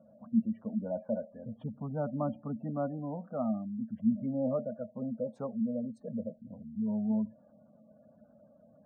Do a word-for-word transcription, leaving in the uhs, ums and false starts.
Francisco udělá charakter. Co pořád máš proti mladým holkám? Když nic jiného, tak aspoň to, co udělali s tebe. No,